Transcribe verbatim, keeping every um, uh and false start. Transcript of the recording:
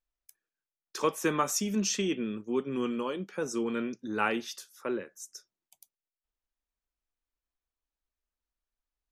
Trotz der massiven Schäden wurden nur neun Personen leicht verletzt.